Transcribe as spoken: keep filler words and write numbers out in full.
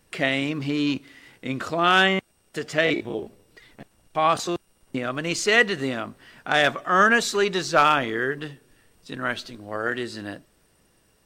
came, he inclined at the table, and the apostles him, and he said to them, I have earnestly desired, it's an interesting word, isn't it?